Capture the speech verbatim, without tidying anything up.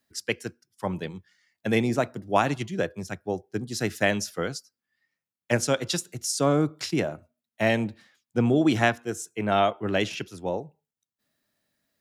expect it from them. And then he's like, but why did you do that? And he's like, well, didn't you say fans first? And so it just, it's so clear. And the more we have this in our relationships as well,